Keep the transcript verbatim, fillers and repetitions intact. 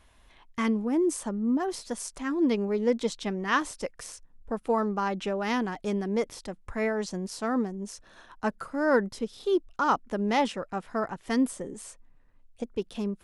and win some most astounding religious gymnastics performed by Joanna in the midst of prayers and sermons occurred to heap up the measure of her offenses. It became